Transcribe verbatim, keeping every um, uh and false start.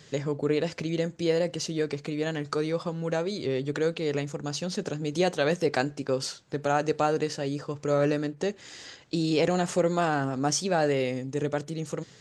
les ocurriera escribir en piedra, qué sé yo, que escribieran el código Hammurabi, eh, yo creo que la información se transmitía a través de cánticos, de, pa- de padres a hijos probablemente, y era una forma masiva de, de repartir información.